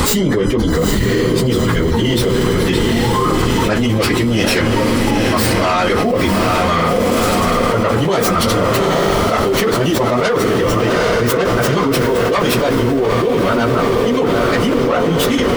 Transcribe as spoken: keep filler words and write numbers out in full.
синенького, темненького. Снизу, например, вот есть вот здесь. На дне немножко темнее, чем наверху воды. Когда поднимается наша стена. Так получилось. Надеюсь, вам понравилось это дело. Смотрите. Представляете, на немного очень просто. Главное считать его голову, она одна. Немного. Один, два, три, четыре.